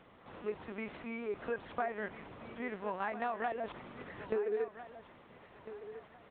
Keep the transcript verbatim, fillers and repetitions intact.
Mitsubishi Eclipse Spider. Beautiful. I know, right?